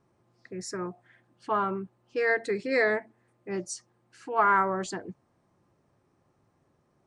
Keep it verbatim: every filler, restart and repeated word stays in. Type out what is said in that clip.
Okay, so from here to here, it's four hours in.